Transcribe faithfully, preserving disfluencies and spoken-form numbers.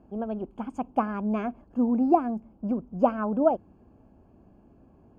นี่มันเป็นหยุดราชการนะรู้หรือยังหยุดยาวด้วย